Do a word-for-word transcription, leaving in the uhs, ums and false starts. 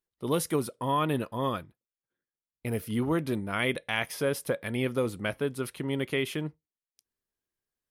The list goes on and on. And if you were denied access to any of those methods of communication,